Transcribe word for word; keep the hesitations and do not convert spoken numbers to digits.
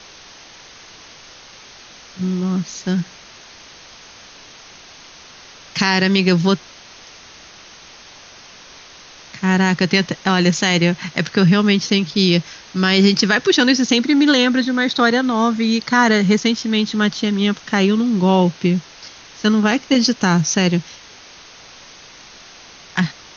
Nossa. Cara, amiga, eu vou... Caraca, eu tenho até... Olha, sério, é porque eu realmente tenho que ir. Mas a gente vai puxando isso e sempre me lembra de uma história nova. E, cara, recentemente uma tia minha caiu num golpe. Você não vai acreditar, sério.